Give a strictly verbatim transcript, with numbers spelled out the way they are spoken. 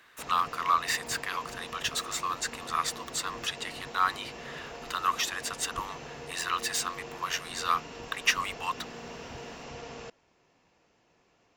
na Karla Lisického, který byl československým zástupcem při těch jednáních. Ten rok čtyřicet sedm Izraelci sami považují za klíčový bod.